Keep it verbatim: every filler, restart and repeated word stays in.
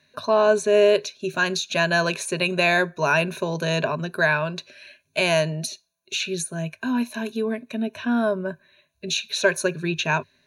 closet. He finds Jenna like sitting there blindfolded on the ground, and she's like, oh, I thought you weren't gonna come. And she starts like reach out.